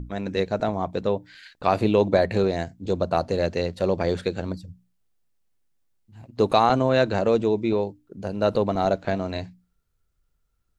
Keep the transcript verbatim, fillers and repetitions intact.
मैंने देखा था वहां पे तो काफी लोग बैठे हुए हैं जो बताते रहते हैं, चलो भाई उसके घर में चलो। दुकान हो या घर हो जो भी हो, धंधा तो बना रखा है इन्होंने।